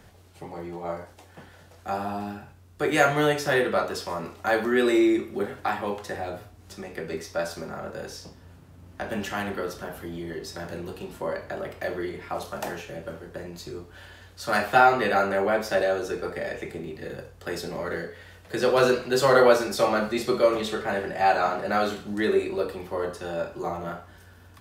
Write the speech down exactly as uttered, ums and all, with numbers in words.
from where you are. Uh, but yeah, I'm really excited about this one. I really would, I hope to have, to make a big specimen out of this. I've been trying to grow this plant for years, and I've been looking for it at like every houseplant nursery I've ever been to. So when I found it on their website, I was like, okay, I think I need to place an order. Because it wasn't, this order wasn't so much, these begonias were kind of an add-on, and I was really looking forward to Lana.